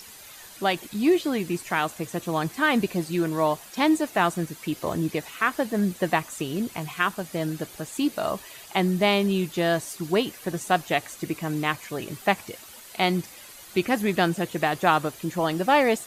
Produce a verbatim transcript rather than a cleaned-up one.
Like, usually these trials take such a long time because you enroll tens of thousands of people and you give half of them the vaccine and half of them the placebo, and then you just wait for the subjects to become naturally infected. And because we've done such a bad job of controlling the virus,